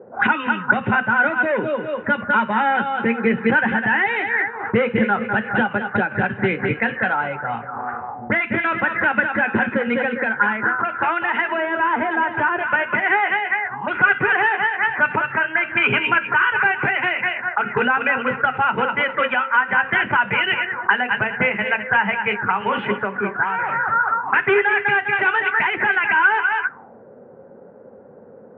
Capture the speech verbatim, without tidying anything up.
हम वफादारों को कब आवाज देंगे सरहदाएं, देखना बच्चा बच्चा घर से निकल कर आएगा, देखना बच्चा बच्चा घर से निकल कर आएगा। तो कौन है वो इलाहे लाचार बैठे हैं, मुसाफिर है सफर करने की हिम्मतदार बैठे हैं, और गुलामे मुस्तफा होते तो यहाँ आ जाते साबिर, अलग बैठे हैं लगता है कि खामोश चौकीदार है। मदीना का चमन कैसा लगा,